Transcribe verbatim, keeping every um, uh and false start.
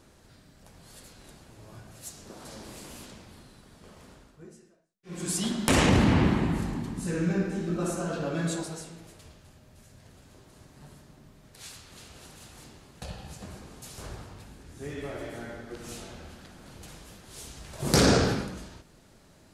Vous voyez, c'est comme ceci. C'est le même type de passage, la même sensation.